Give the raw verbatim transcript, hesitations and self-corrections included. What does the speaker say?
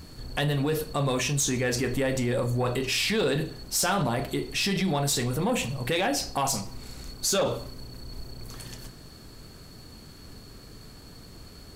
and then with emotion, so you guys get the idea of what it should sound like it should you want to sing with emotion. Okay, guys? Awesome. So